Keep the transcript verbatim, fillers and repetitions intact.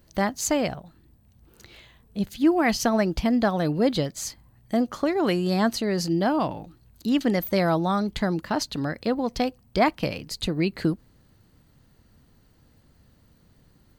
that sale. If you are selling ten dollar widgets, then clearly the answer is no. Even if they are a long-term customer, it will take decades to recoup